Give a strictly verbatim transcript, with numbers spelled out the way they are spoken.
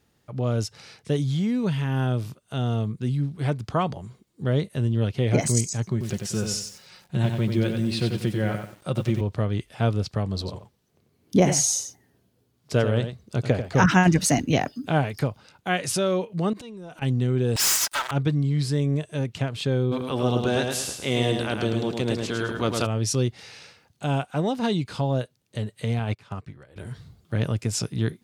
was that you have um, that you had the problem, right? And then you were like, hey, how yes. can we how can we, we fix, fix this? this? And how, how can we do it? And then you started to figure out other people probably have this problem as well. Yes. Is that, Is that right? right? Okay, okay, cool. one hundred percent, yeah. All right, cool. All right, so one thing that I noticed, I've been using uh, Capsho a little bit, and I've been looking at your website, obviously. Uh, I love how you call it an A I copywriter, right? Like it's you're